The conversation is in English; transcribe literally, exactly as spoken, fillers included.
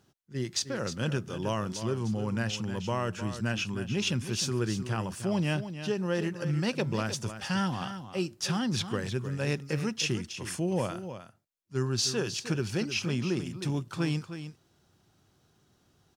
The experiment at the Lawrence Livermore National Laboratory's National Ignition Facility in California generated a megablast of power, eight times greater than they had ever achieved before. The research could eventually lead to a clean